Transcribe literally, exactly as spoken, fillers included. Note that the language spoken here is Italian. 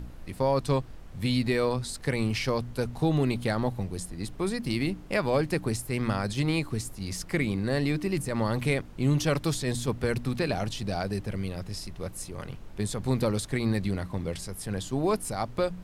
di foto, video, screenshot, comunichiamo con questi dispositivi e a volte queste immagini, questi screen li utilizziamo anche in un certo senso per tutelarci da determinate situazioni. Penso appunto allo screen di una conversazione su WhatsApp